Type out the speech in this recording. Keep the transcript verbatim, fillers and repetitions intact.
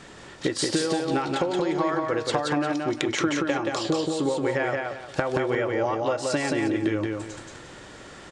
It's still not totally hard, but it's hard enough. We can trim it down close to what we have. That way we have a lot less sanding to do.